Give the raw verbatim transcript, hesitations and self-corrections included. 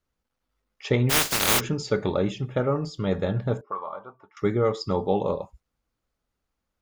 Changes in ocean circulation patterns may then have provided the trigger of snowball Earth.